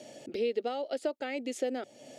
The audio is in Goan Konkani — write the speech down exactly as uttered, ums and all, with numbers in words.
भेदभाव असो कांय दिसना.